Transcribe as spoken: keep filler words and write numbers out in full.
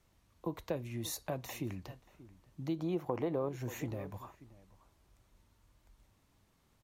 Octavius Hadfield délivre l'éloge funèbre.